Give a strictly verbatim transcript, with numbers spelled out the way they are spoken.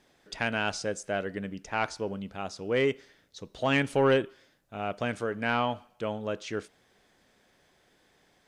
ten assets that are going to be taxable when you pass away. So plan for it. Uh, plan for it now. Don't let your